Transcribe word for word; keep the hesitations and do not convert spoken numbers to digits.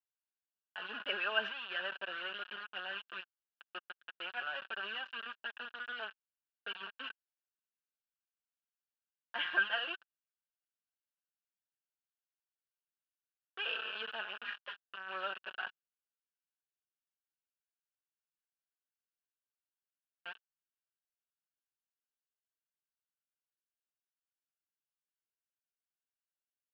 Alguien te veo así y ya de perdida y lo tienes al lado y déjalo de perdida si no está causando las experiencias. Ándale. Sí, yo también. Como lo que pasa.